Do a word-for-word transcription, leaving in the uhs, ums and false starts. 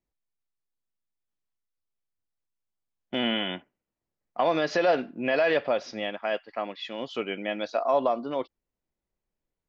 Hmm. Ama mesela neler yaparsın yani hayatta kalmak için onu soruyorum. Yani mesela avlandın.